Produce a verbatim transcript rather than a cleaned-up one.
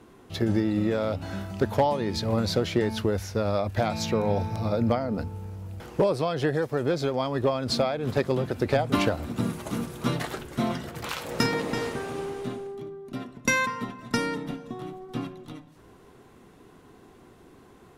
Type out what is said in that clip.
To the, uh, the qualities one associates with uh, a pastoral uh, environment. Well, as long as you're here for a visit, why don't we go on inside and take a look at the cabinet shop.